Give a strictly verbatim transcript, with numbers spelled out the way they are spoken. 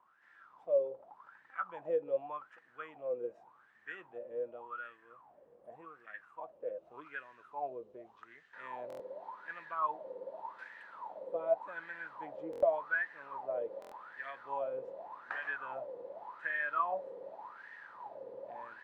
So I've been hitting him up, waiting on this bid to end or whatever, and he was like, fuck that. So we get on the phone with Big G, and in about five, ten minutes, Big G called back and was like, y'all boys ready to tear it off? And